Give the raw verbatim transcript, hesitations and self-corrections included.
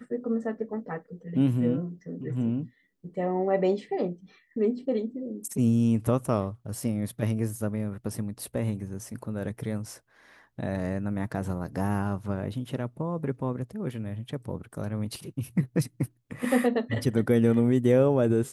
fui começar a ter contato com televisão, Uhum, tudo assim. uhum. Então é bem diferente, bem diferente mesmo. Sim, total. Assim, os perrengues também, eu passei muitos perrengues, assim, quando eu era criança. Eh, na minha casa alagava, a gente era pobre, pobre até hoje, né? A gente é pobre, claramente. A gente não ganhou no milhão, mas